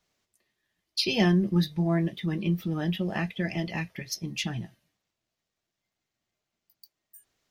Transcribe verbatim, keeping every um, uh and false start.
Qian was born to an influential actor and actress in China.